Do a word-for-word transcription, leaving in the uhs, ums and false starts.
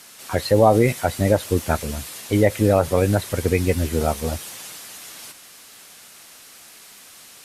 El seu avi es nega a escoltar-la; ella crida a les balenes perquè vinguin a ajudar-la.